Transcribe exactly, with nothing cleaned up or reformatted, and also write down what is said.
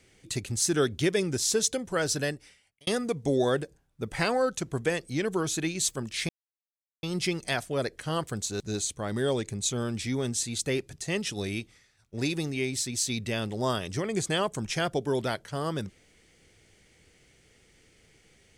to consider giving the system president and the board the power to prevent universities from changing athletic conferences. This primarily concerns U N C State potentially leaving the A C C down the line. Joining us now from chapel boro dot com and